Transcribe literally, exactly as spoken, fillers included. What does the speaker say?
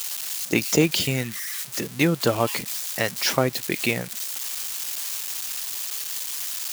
They take in the new dog and try to begin.